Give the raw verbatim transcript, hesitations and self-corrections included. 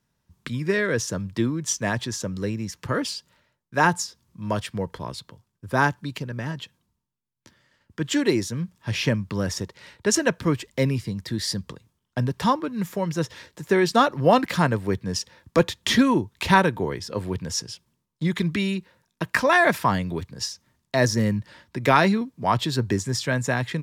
be there as some dude snatches some lady's purse, that's much more plausible. That we can imagine. But Judaism, Hashem bless it, doesn't approach anything too simply. And the Talmud informs us that there is not one kind of witness, but two categories of witnesses. You can be a clarifying witness, as in the guy who watches a business transaction